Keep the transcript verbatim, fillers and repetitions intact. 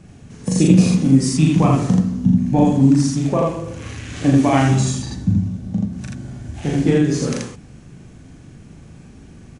fit in this equal, both in this equal environment. And here this way.